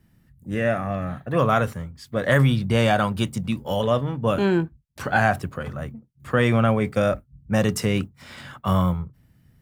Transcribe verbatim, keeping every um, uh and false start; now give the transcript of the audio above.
Yeah, uh, I do a lot of things, but every day I don't get to do all of them, but mm. pr- I have to pray. Like, pray when I wake up, meditate, um,